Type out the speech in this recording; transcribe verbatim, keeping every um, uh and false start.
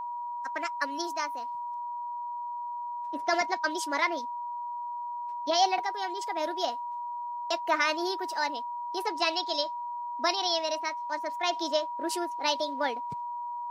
अपना अमनीश दास है। इसका मतलब अमनीश मरा नहीं, या ये लड़का कोई अमनीश का बहरूपी है, या कहानी ही कुछ और है। ये सब जानने के लिए बने रहिए मेरे साथ और सब्सक्राइब कीजिए ऋषुज राइटिंग वर्ल्ड।